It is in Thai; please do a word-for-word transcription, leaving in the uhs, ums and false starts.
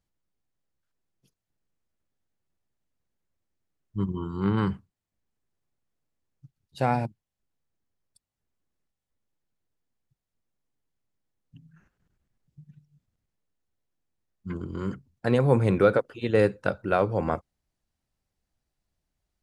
อืมใช่อืมอันเนี้ยผมเห็นด้วยกับพี่เลยแต่แล้วผมอ่ะ